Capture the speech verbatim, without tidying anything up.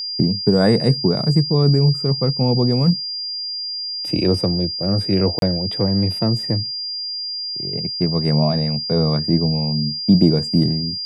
Sí, pero ¿hay, hay jugado así juegos de un solo jugador como Pokémon? Sí, pues son muy buenos y yo los jugué mucho en mi infancia. Eh, es que Pokémon es un juego así como típico, así.